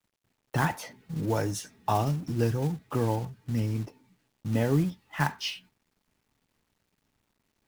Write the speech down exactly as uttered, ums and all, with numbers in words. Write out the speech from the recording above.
That was a little girl named Mary Hatch.